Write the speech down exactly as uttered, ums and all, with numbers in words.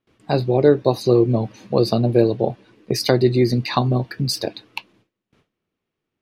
As water buffalo milk was unavailable, they started using cow milk instead.